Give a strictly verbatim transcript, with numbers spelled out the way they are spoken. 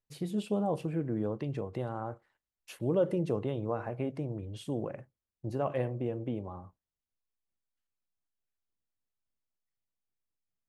其实说到出去旅游订酒店啊，除了订酒店以外，还可以订民宿。诶，你知道 Airbnb 吗？